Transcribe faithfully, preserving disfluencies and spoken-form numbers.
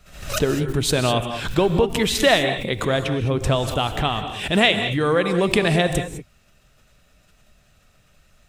thirty percent off. Go book your stay at graduate hotels dot com. And hey, if you're already looking ahead to